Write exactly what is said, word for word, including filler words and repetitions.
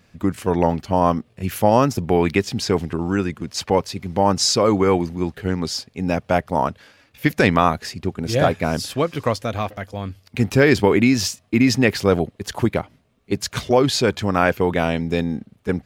good for a long time. He finds the ball, he gets himself into really good spots. He combines so well with Will Coombs in that back line. fifteen marks he took in a yeah, state game. Swept across that half-back line. I can tell you as well, it is it is next level. It's quicker. It's closer to an A F L game than, than